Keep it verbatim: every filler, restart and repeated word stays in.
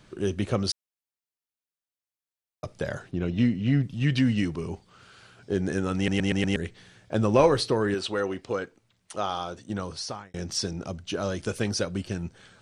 it becomes up there. You know, you you you do you, boo, in in on the in the, in the and the lower story is where we put uh, you know, science and obje- like the things that we can